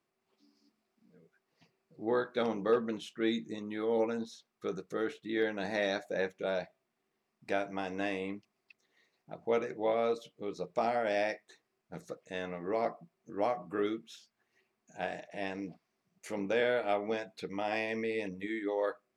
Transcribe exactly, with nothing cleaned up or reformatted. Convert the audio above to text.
Worked on Bourbon Street in New Orleans for the first year and a half after I got my name. Uh, what it was was a fire act and a rock rock groups, uh, and from there I went to Miami and New York